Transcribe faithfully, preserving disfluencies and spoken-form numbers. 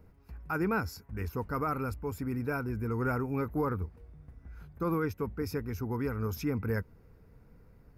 además de socavar las posibilidades de lograr un acuerdo. Todo esto pese a que su gobierno siempre ha